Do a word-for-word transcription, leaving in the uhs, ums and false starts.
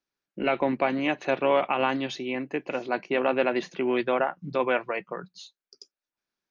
La compañía cerró al año siguiente tras la quiebra de la distribuidora Dover Records.